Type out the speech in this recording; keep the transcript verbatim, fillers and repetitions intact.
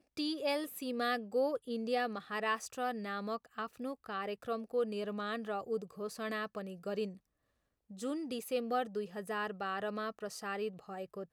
टिएलसीमा go India Maharashtra नामक आफ्नो कार्यक्रमको निर्माण र उद्घोषणा पनि गरिन्, जुन डिसेम्बर दुई हजार बाह्रमा प्रसारित भएको थियो।